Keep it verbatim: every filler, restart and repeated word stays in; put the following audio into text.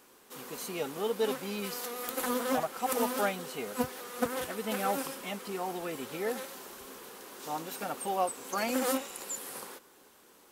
You can see a little bit of bees on a couple of frames here. Everything else is empty all the way to here. So I'm just going to pull out the frames.